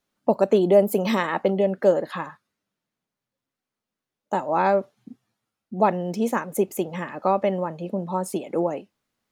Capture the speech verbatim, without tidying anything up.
ปกติเดือนสิงหาเป็นเดือนเกิดค่ะแต่ว่าวันที่สามสิบสิงหาก็เป็นวันที่คุณพ่อเสียด้วย